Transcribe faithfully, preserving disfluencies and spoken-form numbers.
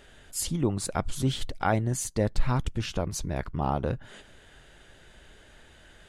Zielungsabsicht eines der Tatbestandsmerkmale.